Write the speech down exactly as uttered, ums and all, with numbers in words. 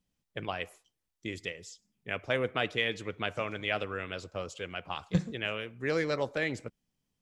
in life these days. You know, play with my kids with my phone in the other room as opposed to in my pocket. You know, really little things, but